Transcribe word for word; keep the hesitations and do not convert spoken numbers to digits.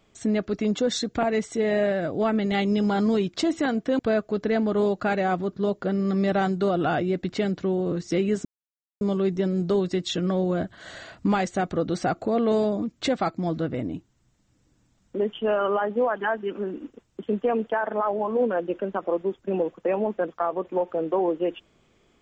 Sunt neputincioși și pareți oameni ai nimănui. Ce se întâmplă cu tremurul care a avut loc în Mirandola, epicentrul seismului din douăzeci și nouă mai s-a produs acolo? Ce fac moldovenii? Deci, la ziua de azi, suntem chiar la o lună de când s-a produs primul cutremur, pentru că a avut loc în douăzeci